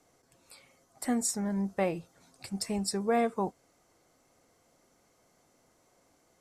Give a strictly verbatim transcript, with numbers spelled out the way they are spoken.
Tasman Bay contains a rare volcano.